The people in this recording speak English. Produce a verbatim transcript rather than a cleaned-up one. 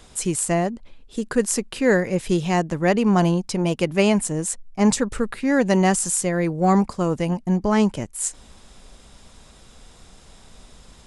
he said, he could secure if he had the ready money to make advances and to procure the necessary warm clothing and blankets.